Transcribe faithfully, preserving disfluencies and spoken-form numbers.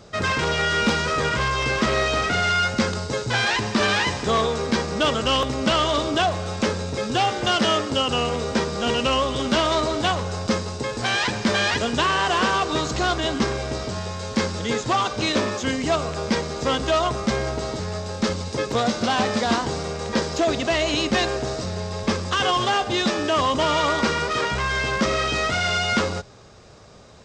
No, no, no, no, no, no, no, no, no, no, no, no, no, no. The night I was coming, and he's walking through your front door. But like I told you, baby, I don't love you no more.